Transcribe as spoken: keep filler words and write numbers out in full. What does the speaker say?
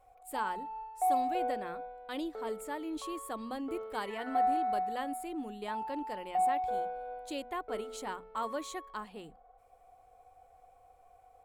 चाल, संवेदना आणि हालचालींशी संबंधित कार्यांमधील बदलांचे मूल्यांकन करण्यासाठी चेतापरीक्षा आवश्यक आहे.